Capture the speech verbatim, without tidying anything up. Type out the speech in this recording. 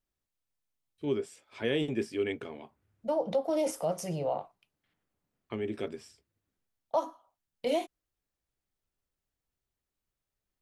そうです。早いんです、よねんかんは。ど、どこですか、次は？アメリカです。あ、え